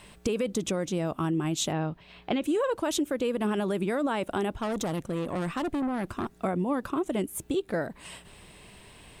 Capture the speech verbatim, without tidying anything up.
David DiGiorgio on my show. And if you have a question for David on how to live your life unapologetically or how to be more or more confident speaker,